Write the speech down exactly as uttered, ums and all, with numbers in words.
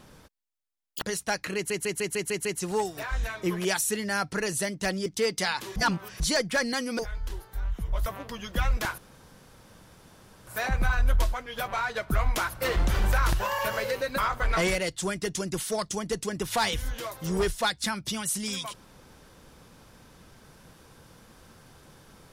Pesta kretse wo e wi asiri na presenter ni teta yam je adwa nanwum osapuku Uganda sena ne papa nu yaba ya plumber eh zapo kemeye na abana eh twenty twenty-four twenty twenty-five UEFA Champions League